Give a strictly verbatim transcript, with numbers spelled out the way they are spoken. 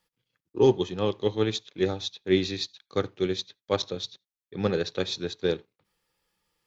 Loobusin alkoholist, lihast, riisist, kartulist, pastast ja mõnedest asjadest veel.